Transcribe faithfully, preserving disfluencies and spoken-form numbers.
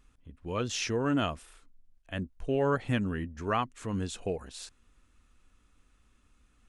It was sure enough, and poor Henry dropped from his horse.